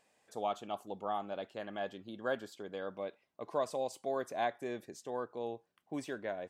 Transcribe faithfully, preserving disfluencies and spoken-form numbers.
to watch enough LeBron that I can't imagine he'd register there. But across all sports, active, historical, who's your guy?